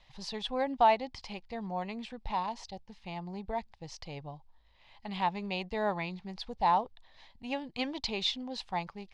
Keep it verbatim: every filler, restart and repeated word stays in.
Officers were invited to take their morning's repast at the family breakfast table, and having made their arrangements without, the invitation was frankly